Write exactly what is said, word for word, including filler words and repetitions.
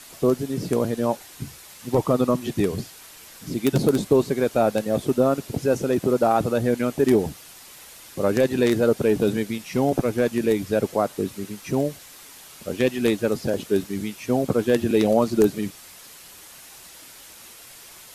Todos iniciou a reunião invocando o nome de Deus. Em seguida, solicitou o secretário Daniel Sudano que fizesse a leitura da ata da reunião anterior. Projeto de Lei zero três barra dois mil e vinte e um, Projeto de Lei zero quatro barra dois mil e vinte e um, Projeto de Lei zero sete barra dois mil e vinte e um, Projeto de Lei onze barra dois mil e vinte e um.